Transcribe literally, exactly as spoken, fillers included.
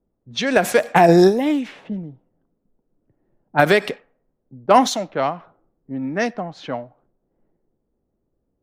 Dieu l'a fait à l'infini, avec, dans son cœur, une intention